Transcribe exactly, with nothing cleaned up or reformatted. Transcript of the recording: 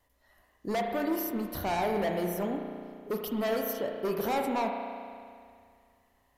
La police mitraille la maison et Kneissl est gravement